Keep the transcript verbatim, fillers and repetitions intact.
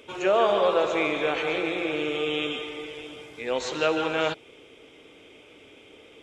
الفجار لفي جحيم يصلونها